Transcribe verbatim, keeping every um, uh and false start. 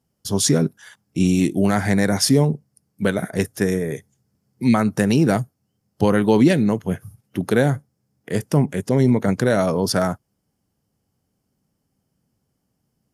social y una generación, ¿verdad? Este, mantenida por el gobierno, pues tú creas esto, esto mismo que han creado, o sea,